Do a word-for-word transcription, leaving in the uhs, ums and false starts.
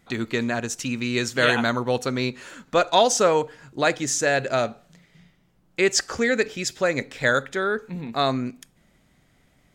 Dukin at his T V is very yeah. memorable to me. But also, like you said, uh, it's clear that he's playing a character. Mm-hmm. Um,